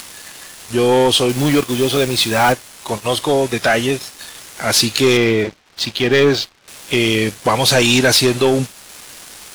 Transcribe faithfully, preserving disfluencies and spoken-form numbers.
Yo soy muy orgulloso de mi ciudad, conozco detalles, así que si quieres eh, vamos a ir haciendo un